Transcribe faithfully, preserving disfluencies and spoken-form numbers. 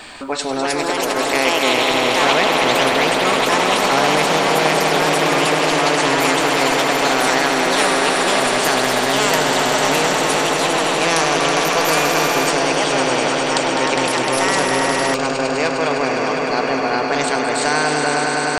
Pues uno de mis otros que, que, que sabe, que es el Rage, ¿no? Ahora mismo pero bueno, apenas empezando.